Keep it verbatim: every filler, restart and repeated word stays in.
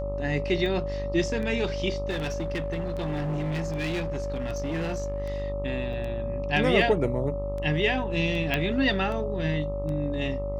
Es que yo, yo soy medio hipster, así que tengo como animes bellos desconocidos. Eh, había, no, había, eh, había uno llamado eh, eh,